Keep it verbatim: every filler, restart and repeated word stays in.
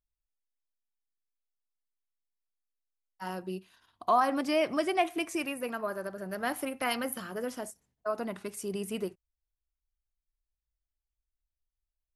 अभी। और मुझे मुझे नेटफ्लिक्स सीरीज देखना बहुत ज्यादा पसंद है। मैं फ्री टाइम में ज्यादातर सच बताऊं तो नेटफ्लिक्स सीरीज ही देख।